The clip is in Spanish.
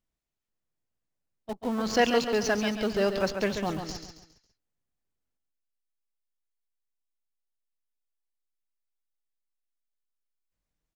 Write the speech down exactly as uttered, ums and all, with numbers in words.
O conocer los pensamientos de otras personas.